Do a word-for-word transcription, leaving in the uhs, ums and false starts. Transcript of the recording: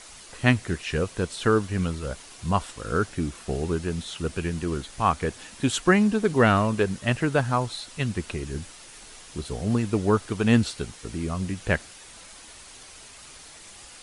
handkerchief that served him as a muffler, to fold it and slip it into his pocket, to spring to the ground and enter the house indicated, was only the work of an instant for the young detective.